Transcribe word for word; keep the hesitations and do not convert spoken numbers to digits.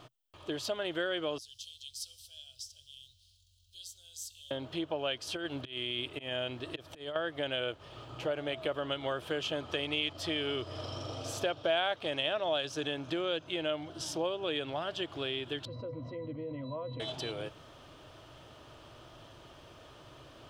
there's so many variables that are changing so fast. I mean, business and people like certainty, and if they are going to try to make government more efficient, they need to step back and analyze it and do it, you know, slowly and logically. There just doesn't seem to be any logic to it.